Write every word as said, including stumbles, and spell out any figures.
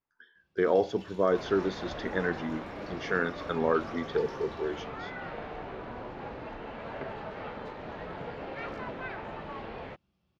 They also provide services to energy, insurance, and large retail corporations.